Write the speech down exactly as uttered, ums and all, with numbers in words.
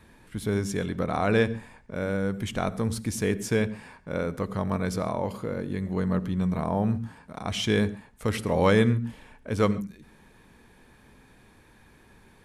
beispielsweise sehr liberale äh, Bestattungsgesetze. Äh, da kann man also auch äh, irgendwo im alpinen Raum Asche verstreuen. Also